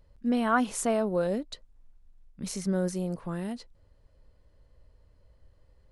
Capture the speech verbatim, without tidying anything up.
"May I say a word?" Missus Mosey inquired.